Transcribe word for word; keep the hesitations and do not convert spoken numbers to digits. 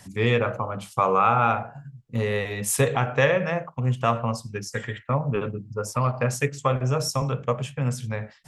ver a forma de falar, é, se- até, né, quando a gente estava falando sobre essa questão da educação, até a sexualização das próprias crianças, né?